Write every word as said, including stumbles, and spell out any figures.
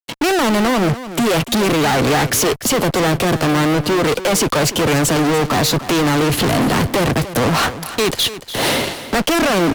Millainen on tie kirjailijaksi? Siitä tulee kertomaan nyt juuri esikoiskirjansa julkaissut Tiina Liflenda. Tervetuloa. Kiitos. Mä kerroin